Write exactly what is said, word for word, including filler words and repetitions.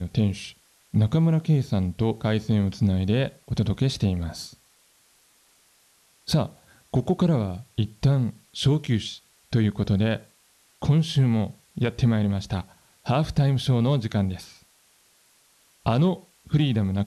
店主中村圭さんと回線をつないでお届けしています。さあ、ここからは一旦小休止ということで、今週もやってまいりましたハーフタイムショーの時間です。あのフリーダム中